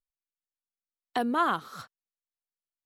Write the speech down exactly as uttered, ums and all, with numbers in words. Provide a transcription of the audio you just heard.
Y Mach.